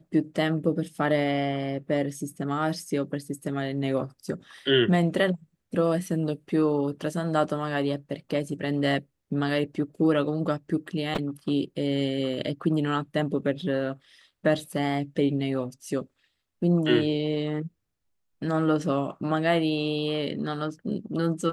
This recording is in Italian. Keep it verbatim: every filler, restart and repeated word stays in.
più tempo per fare, per sistemarsi o per sistemare il negozio, Mm, mentre l'altro, essendo più trasandato, magari è perché si prende magari più cura, comunque ha più clienti e, e quindi non ha tempo per, per sé e per il negozio. mm. Quindi non lo so, magari non, lo- non so